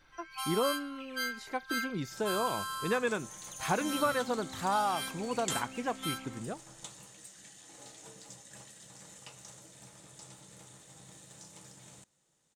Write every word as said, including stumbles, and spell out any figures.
이런 시각들이 좀 있어요. 왜냐면은 다른 기관에서는 다 그거보다 낮게 잡고 있거든요.